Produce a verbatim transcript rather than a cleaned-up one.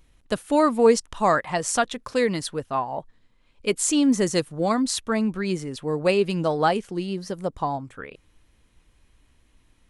The four-voiced part has such a clearness withal. It seems as if warm spring breezes were waving the lithe leaves of the palm tree.